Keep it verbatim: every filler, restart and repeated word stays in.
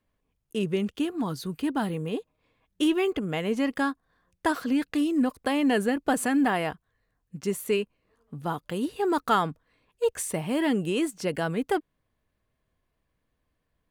event کے موضوع کے بارے میں ایونٹ مینیجر کا تخلیقی نقطہ نظر پسند آیا، جس سے واقعی یہ مقام ایک سحر انگیز جگہ میں تبدیل